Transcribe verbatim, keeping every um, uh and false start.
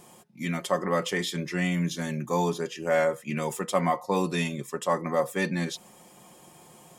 you know, talking about chasing dreams and goals that you have, you know, if we're talking about clothing, if we're talking about fitness,